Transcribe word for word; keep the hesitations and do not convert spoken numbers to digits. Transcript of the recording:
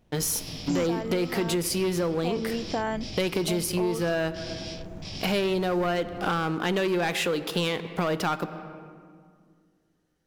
They they could just use a link. They could just use a, hey, you know what? Um, I know you actually can't probably talk about